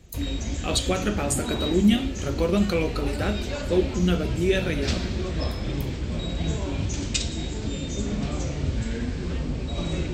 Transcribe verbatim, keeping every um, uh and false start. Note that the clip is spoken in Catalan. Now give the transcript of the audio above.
Els quatre pals de Catalunya recorden que la localitat fou una batllia reial.